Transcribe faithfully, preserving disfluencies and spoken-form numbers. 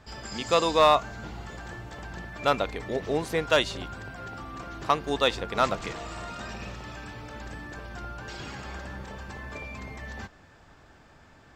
帝がなんだっけ、お温泉大使、観光大使だっけ、なんだっけ。